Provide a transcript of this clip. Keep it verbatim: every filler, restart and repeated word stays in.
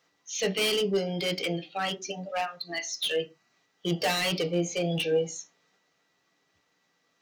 Severely wounded in the fighting around Mestre, he died of his injuries.